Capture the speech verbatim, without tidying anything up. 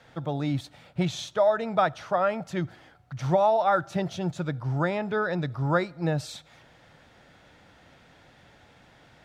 beliefs. He's starting by trying to draw our attention to the grandeur and the greatness